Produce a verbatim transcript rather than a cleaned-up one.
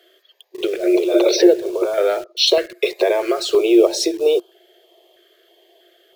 Durante la tercera temporada, Jack estará más unido a Sydney